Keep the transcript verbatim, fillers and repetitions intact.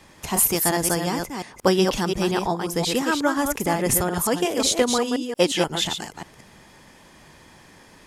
تصدیق رضایت با یک کمپین آموزشی همراه است که در رسانه‌های اجتماعی اجرا می‌شود.